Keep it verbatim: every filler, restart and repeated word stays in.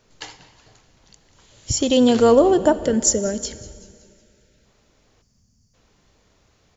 сиреноголовый как танцевать